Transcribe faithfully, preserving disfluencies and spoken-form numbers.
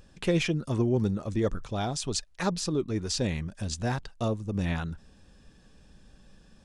The education of the woman of the upper class was absolutely the same as that of the man.